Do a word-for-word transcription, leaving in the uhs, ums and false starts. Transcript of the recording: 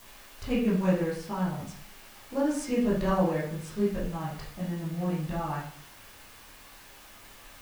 taking away their silence. Let us see if a Delaware can sleep at night and in the morning die.